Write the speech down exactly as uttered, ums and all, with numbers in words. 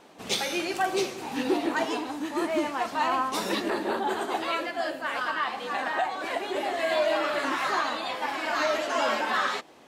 ไปดิไปดิไปดิโอเคหมายไปจะเดินสายขนาดนี้ไม่ได้